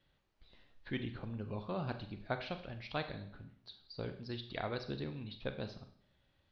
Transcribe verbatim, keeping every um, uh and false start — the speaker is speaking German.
Für die kommende Woche hat die Gewerkschaft einen Streik angekündigt, sollten sich die Arbeitsbedingungen nicht verbessern.